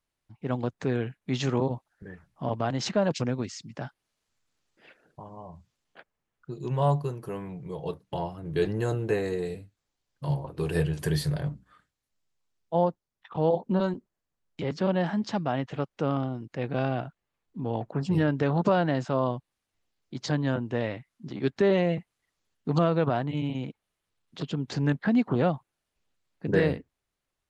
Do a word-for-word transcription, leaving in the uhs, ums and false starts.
이런 것들 위주로 네. 어, 많이 시간을 보내고 있습니다. 아, 그 음악은 그럼 뭐, 어, 어, 한 몇 년대 어, 노래를 들으시나요? 어, 저는 예전에 한참 많이 들었던 때가 뭐 네. 구십 년대 후반에서 이천 년대 이제 이때 음악을 많이 저 좀 듣는 편이고요. 근데 네.